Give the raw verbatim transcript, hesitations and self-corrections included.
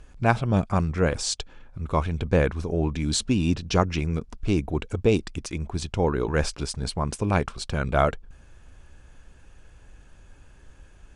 Latimer undressed and got into bed with all due speed, judging that the pig would abate its inquisitorial restlessness once the light was turned out.